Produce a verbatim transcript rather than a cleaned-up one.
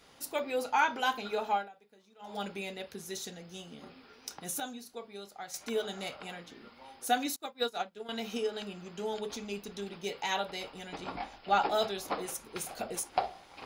Scorpios are blocking your heart out because you don't want to be in that position again. And some of you Scorpios are still in that energy. Some of you Scorpios are doing the healing and you're doing what you need to do to get out of that energy, while others is, is, is